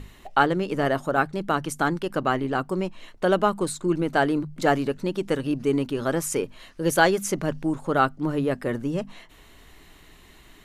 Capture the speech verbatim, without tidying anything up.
आलमी इदारा खुराक ने पाकिस्तान के कबाली इलाकों में तलबा को स्कूल में तालीम जारी रखने की तरगीब देने की गरज से ग़िज़ाइयत से भरपूर खुराक मुहैया कर दी है।